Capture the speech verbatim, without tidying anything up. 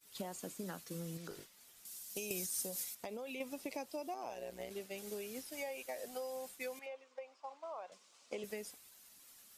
que é assassinato no inglês. Isso. Aí no livro fica toda hora, né? Ele vendo isso, e aí no filme eles veem só uma hora. Ele vê só